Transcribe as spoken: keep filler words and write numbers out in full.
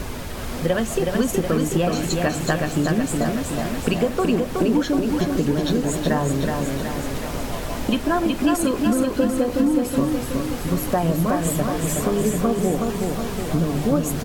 Дровосек высыпал из ящичка остатки мяса, приготовил ужин и предложил страву. Приправой к рису было только мясо, густая масса, соевых бобов, но гость